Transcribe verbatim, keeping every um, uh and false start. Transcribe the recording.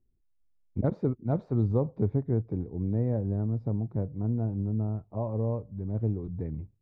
نفس نفس بالظبط فكرة الأمنية اللي أنا مثلا ممكن أتمنى إن أنا أقرأ دماغ اللي قدامي.